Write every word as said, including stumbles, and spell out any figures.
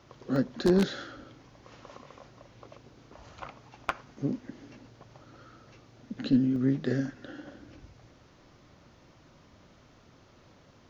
Right there. Ooh. Can you read that?